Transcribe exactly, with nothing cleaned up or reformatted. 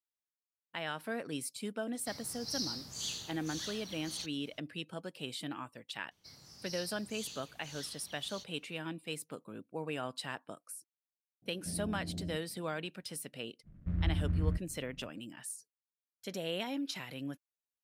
I offer at least two bonus episodes a month and a monthly advanced read and pre-publication author chat. For those on Facebook, I host a special Patreon Facebook group where we all chat books. Thanks so much to those who already participate, and I hope you will consider joining us. Today I am chatting with